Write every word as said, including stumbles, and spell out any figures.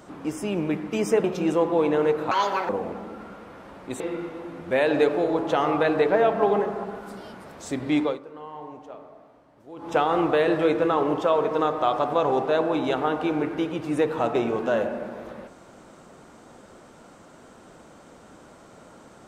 इसी मिट्टी से चीजों को इन्होंने खाया। इसे बैल देखो, वो चांद बैल देखा है आप लोगों ने, सिब्बी का इतना ऊंचा, वो चांद बैल जो इतना ऊंचा और इतना ताकतवर होता है, वो यहाँ की मिट्टी की चीजें खा के ही होता है।